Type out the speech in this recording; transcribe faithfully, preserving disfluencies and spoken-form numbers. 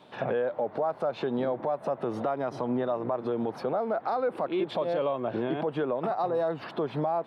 Tak. E, opłaca się, nie opłaca, te zdania są nieraz bardzo emocjonalne, ale faktycznie... I podzielone, nie? I podzielone, ale jak już ktoś ma,